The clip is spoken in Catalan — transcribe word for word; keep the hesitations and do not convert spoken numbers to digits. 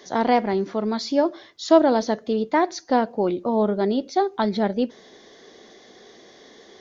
a rebre informació sobre les activitats que acull o organitza el Jardí.